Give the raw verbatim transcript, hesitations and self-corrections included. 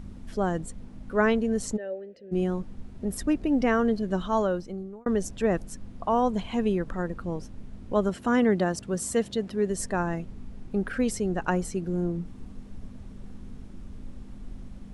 floods, grinding the snow into meal, and sweeping down into the hollows in enormous drifts all the heavier particles, while the finer dust was sifted through the sky, increasing the icy gloom.